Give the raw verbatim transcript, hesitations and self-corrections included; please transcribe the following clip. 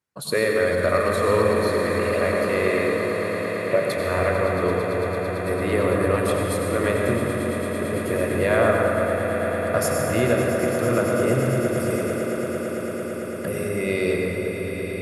No sé, me vendaron los ojos y me dijeran que reaccionara cuando de día o de noche. Simplemente me quedaría a sentir, a sentir todo el ambiente.